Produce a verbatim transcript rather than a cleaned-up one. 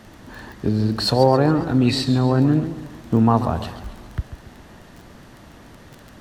deg tɣuri am yisnawanen n umaḍal.